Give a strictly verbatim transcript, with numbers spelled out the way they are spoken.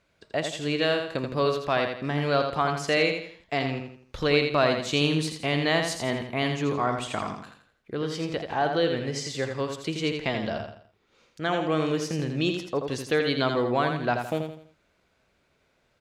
Estrelita, composed by Manuel Ponce and played by James Annes and Andrew Armstrong. You're listening to Adlib, and this is your host, D J Panda. Now we're going to listen to Meat, Opus thirty, number one, La Fond.